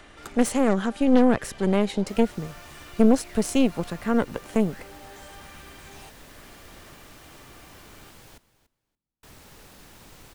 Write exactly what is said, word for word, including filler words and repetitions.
Miss Hale, have you no explanation to give me? You must perceive what I cannot but think.